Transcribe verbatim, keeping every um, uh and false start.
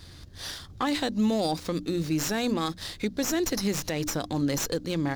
I heard more from Uwe Zehmer, who presented his data on this at the American